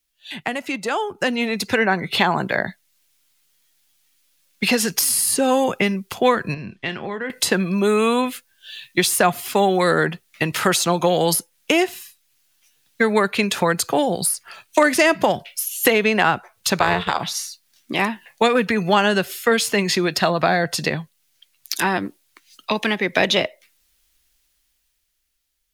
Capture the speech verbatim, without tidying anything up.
And if you don't, then you need to put it on your calendar. Because it's so important in order to move yourself forward in personal goals if you're working towards goals. For example, saving up to buy a house. Yeah. What would be one of the first things you would tell a buyer to do? Um, open up your budget.